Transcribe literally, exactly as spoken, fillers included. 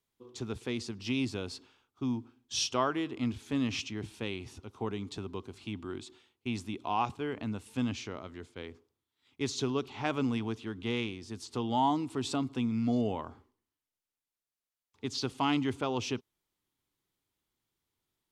to the face of Jesus, who started and finished your faith according to the book of Hebrews. He's the author and the finisher of your faith. It's to look heavenly with your gaze. It's to long for something more. It's to find your fellowship